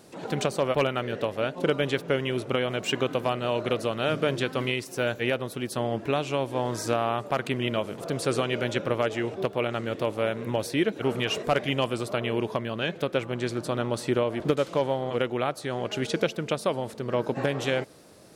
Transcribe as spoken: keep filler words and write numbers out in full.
Tymczasowe pole namiotowe, które będzie w pełni uzbrojone, przygotowane, ogrodzone. Będzie to miejsce jadąc ulicą Plażową za parkiem linowym. W tym sezonie będzie prowadził to pole namiotowe MOSIR. Również park linowy zostanie uruchomiony. To też będzie zlecone MOSIR-owi. Dodatkową regulacją, oczywiście też tymczasową w tym roku, będzie